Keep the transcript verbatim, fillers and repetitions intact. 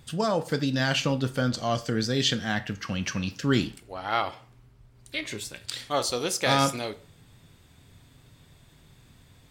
as well for the National Defense Authorization Act of twenty twenty-three. Wow. Interesting. Oh, so this guy's um, no...